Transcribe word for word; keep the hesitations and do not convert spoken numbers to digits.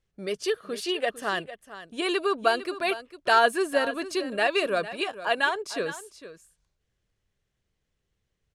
مےٚ چھ خوشی گژھان ییٚلہ بہٕ بنٛکہٕ پیٹھٕ تازٕ ضربہ چہ نوِ رۄپیہ انان چھُس۔